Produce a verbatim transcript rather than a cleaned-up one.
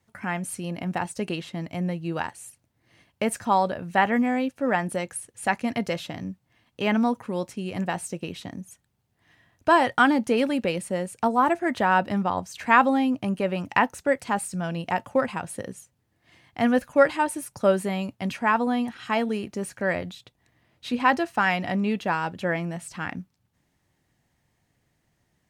crime scene investigation in the U S. It's called Veterinary Forensics Second Edition, Animal Cruelty Investigations. But on a daily basis, a lot of her job involves traveling and giving expert testimony at courthouses. And with courthouses closing and traveling highly discouraged, she had to find a new job during this time.